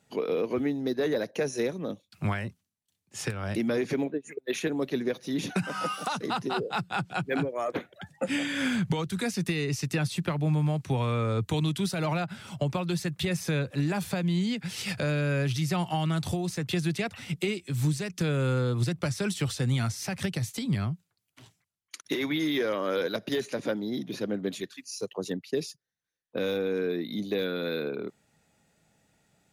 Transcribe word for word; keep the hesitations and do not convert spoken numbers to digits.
remis une médaille à la caserne. Ouais. C'est vrai. Il m'avait fait monter sur une échelle, moi, quel vertige. Ça a été mémorable. Bon, en tout cas, c'était c'était un super bon moment pour euh, pour nous tous. Alors là, on parle de cette pièce euh, La Famille. Euh, je disais en, en intro cette pièce de théâtre. Et vous êtes euh, vous êtes pas seul sur scène. Il y a un sacré casting. Hein. Et oui, euh, la pièce La Famille de Samuel Benchetrit, c'est sa troisième pièce. Euh, il euh,